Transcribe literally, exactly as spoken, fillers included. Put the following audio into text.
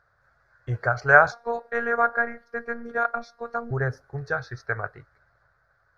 Ikasle asko elebakar irteten dira askotan gure hezkuntza sistematik.